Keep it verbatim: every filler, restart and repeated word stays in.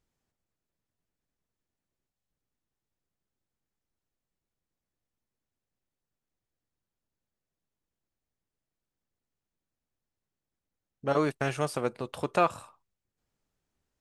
Bah oui, fin juin, ça va être trop tard.